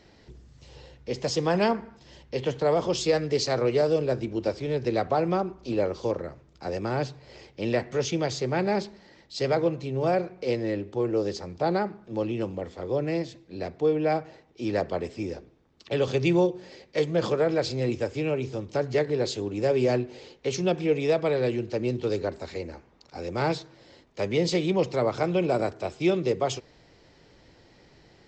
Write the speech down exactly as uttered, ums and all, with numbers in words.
Esta semana, estos trabajos se han desarrollado en las diputaciones de La Palma y La Aljorra. Además, en las próximas semanas se va a continuar en el pueblo de Santana, Molinos Marfagones, La Puebla y La Parecida. El objetivo es mejorar la señalización horizontal, ya que la seguridad vial es una prioridad para el Ayuntamiento de Cartagena. Además, también seguimos trabajando en la adaptación de pasos